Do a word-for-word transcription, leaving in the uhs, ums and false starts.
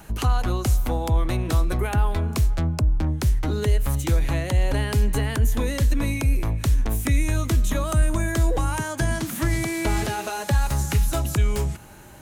puddles forming on the ground. Lift your head and dance with me. Feel the joy, we're wild and free. Ba-da-ba-da, zip, zop, zoop.